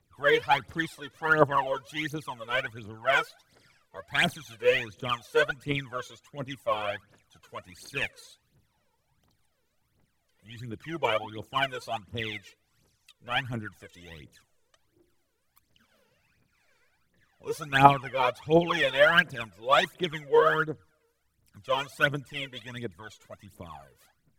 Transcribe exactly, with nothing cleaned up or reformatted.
great high priestly prayer of our Lord Jesus on the night of his arrest. Our passage today is John seventeen, verses twenty-five to twenty-six. Using the Pew Bible, you'll find this on page nine fifty-eight. Listen now to God's holy, inerrant, and life-giving word, John seventeen, beginning at verse twenty-five.